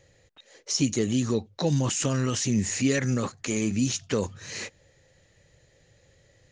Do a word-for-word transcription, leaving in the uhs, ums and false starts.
Si te digo cómo son los infiernos que he visto,